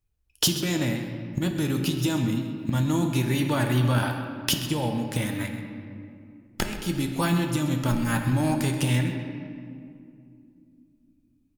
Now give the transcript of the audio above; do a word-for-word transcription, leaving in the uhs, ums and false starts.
ki bene me bedo ki jami ma nongo giribo ariba ki jo mukene. Pe ki bi kwanyo jami pa ngat mo keken.